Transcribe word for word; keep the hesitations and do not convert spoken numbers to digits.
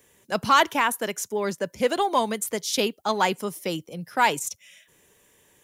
a podcast that explores the pivotal moments that shape a life of faith in Christ.